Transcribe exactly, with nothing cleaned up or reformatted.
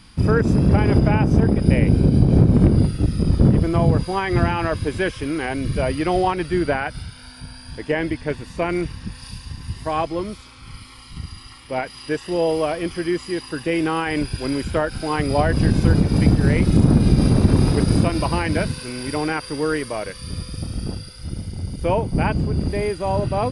First kind of fast circuit day, even though we're flying around our position, and uh, you don't want to do that, again, because of sun problems. But this will uh, introduce you for day nine when we start flying larger circuit figure eights with the sun behind us, and we don't have to worry about it. So that's what today is all about.